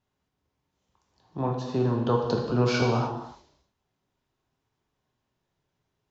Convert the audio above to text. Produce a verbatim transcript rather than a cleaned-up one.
мультфильм доктор плюшева